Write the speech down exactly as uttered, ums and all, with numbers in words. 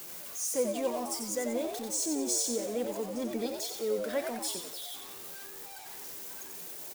C'est durant ces années qu'il s'initie à l'hébreu biblique et au grec antique.